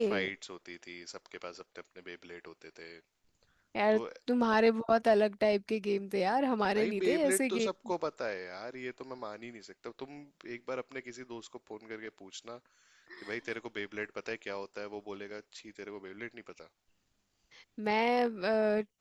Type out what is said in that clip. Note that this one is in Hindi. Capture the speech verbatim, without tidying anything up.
फाइट्स होती थी, सबके पास अपने अपने बेब्लेड होते थे। यार तो तुम्हारे बहुत अलग टाइप के गेम थे यार, हमारे भाई नहीं थे बेब्लेड ऐसे तो गेम। सबको पता है यार, ये तो मैं मान ही नहीं सकता। तुम एक बार अपने किसी दोस्त को फोन करके पूछना कि भाई तेरे को बेब्लेड पता है क्या होता है, वो बोलेगा छी तेरे को बेब्लेड नहीं पता। मैं